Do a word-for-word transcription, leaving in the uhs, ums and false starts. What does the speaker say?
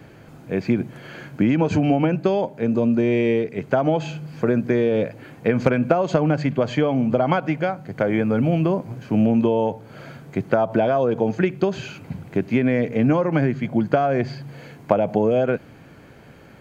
Es decir, vivimos un momento en donde estamos frente, enfrentados a una situación dramática que está viviendo el mundo. Es un mundo que está plagado de conflictos, que tiene enormes dificultades para poder